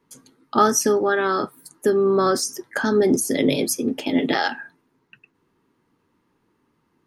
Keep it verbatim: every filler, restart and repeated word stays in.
Also one of the most common surnames in Canada.